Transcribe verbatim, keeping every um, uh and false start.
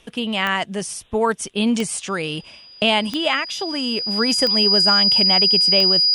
looking at the sports industry. And he actually recently was on Connecticut Today with